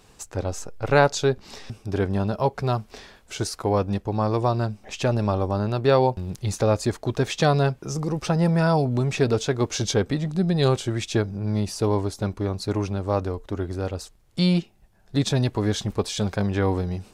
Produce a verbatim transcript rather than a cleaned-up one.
Teraz raczy, drewniane okna, wszystko ładnie pomalowane, ściany malowane na biało, instalacje wkute w ścianę. Z grubsza nie miałbym się do czego przyczepić, gdyby nie oczywiście miejscowo występujące różne wady, o których zaraz. I liczenie powierzchni pod ściankami działowymi.